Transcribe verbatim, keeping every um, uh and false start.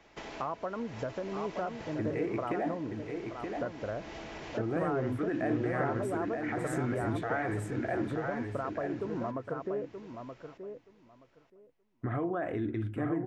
आपणं दशनिमेषात् तत्र والله المفروض القلب يعمل حاسس ان مش عارف القلب प्रापयितुं मम कृते मम कृते ما هو الكبد